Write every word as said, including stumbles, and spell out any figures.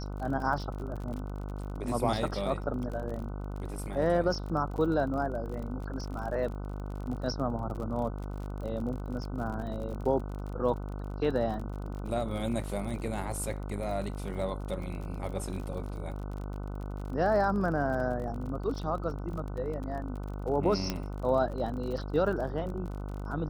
انا اعشق الاغاني، ما بتسمع ايه بعشقش طيب؟ اكتر من الاغاني. بتسمع ايه آه طيب؟ بسمع كل انواع الاغاني، ممكن اسمع راب، ممكن اسمع مهرجانات، آه ممكن اسمع آه بوب، روك كده يعني. لا بما انك فاهمان كده، انا حاسك كده ليك في الراب اكتر من الهجس اللي انت قلته ده. يا يا عم انا يعني ما تقولش هجس دي مبدئيا يعني. هو بص، امم هو يعني اختيار الاغاني عامل